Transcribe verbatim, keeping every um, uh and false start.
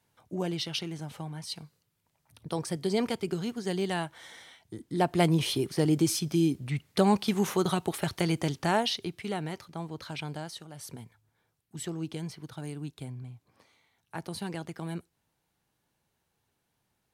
ou aller chercher les informations. Donc cette deuxième catégorie, vous allez la, la planifier. Vous allez décider du temps qu'il vous faudra pour faire telle et telle tâche et puis la mettre dans votre agenda sur la semaine ou sur le week-end si vous travaillez le week-end. Mais attention à garder quand même